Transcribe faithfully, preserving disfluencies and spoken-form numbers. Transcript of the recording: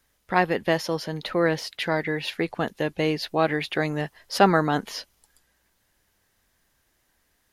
Private vessels and tourist charters frequent the bay's waters during the summer months.